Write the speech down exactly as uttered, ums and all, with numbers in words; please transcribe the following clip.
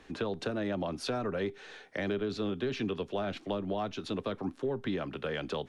until ten a m on Saturday, and it is in addition to the flash flood watch. It's in effect from four p m today until